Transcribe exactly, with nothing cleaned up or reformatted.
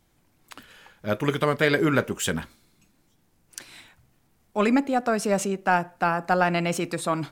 Tuliko tämä teille yllätyksenä? Olimme tietoisia siitä, että tällainen esitys on